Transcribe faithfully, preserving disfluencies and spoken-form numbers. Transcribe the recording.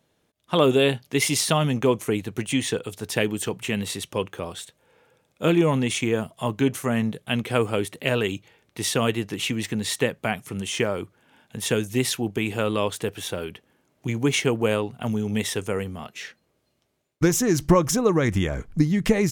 Hello there, this is Simon Godfrey, the producer of the Tabletop Genesis podcast. Earlier on this year, our good friend and co-host Ellie decided that she was going to step back from the show, and so this will be her last episode. We wish her well and we'll miss her very much. This is Progzilla Radio, the U K's